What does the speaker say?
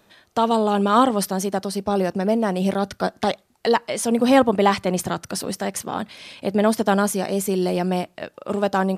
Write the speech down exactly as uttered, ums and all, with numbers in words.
tavallaan mä arvostan sitä tosi paljon, että me mennään niihin ratka- tai se on niin kuin helpompi lähteä niistä ratkaisuista, eikö vaan? Että me nostetaan asia esille ja me ruvetaan niin